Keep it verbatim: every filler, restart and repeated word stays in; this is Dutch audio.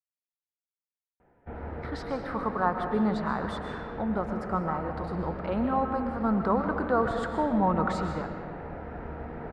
Geschikt voor gebruik binnenshuis, omdat het kan leiden tot een opeenhoping van een dodelijke dosis koolmonoxide.